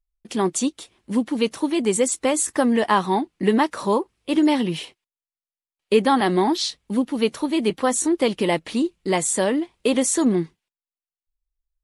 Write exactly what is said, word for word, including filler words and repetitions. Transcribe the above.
Atlantique, vous pouvez trouver des espèces comme le hareng, le maquereau et le merlu. Et dans la Manche, vous pouvez trouver des poissons tels que la plie, la sole et le saumon.